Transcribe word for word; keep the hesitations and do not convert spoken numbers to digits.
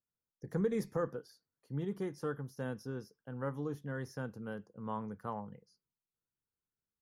The committee's purpose: communicate circumstances and revolutionary sentiment among the colonies.